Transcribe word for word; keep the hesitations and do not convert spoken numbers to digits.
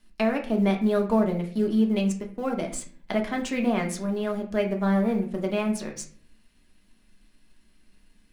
Eric had met Neil Gordon a few evenings before this at a country dance where Neil had played the violin for the dancers.